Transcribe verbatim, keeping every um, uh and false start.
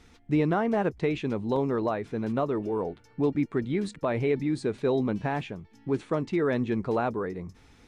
The anime adaptation of Loner Life in Another World will be produced by Hayabusa Film and Passion, with Frontier Engine collaborating.